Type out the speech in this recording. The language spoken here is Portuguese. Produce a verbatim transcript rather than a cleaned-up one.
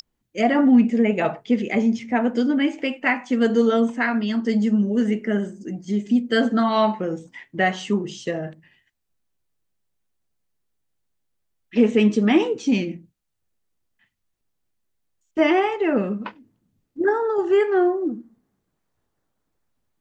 Era muito legal, porque a gente ficava tudo na expectativa do lançamento de músicas, de fitas novas da Xuxa. Recentemente? Sério? Não, não vi, não.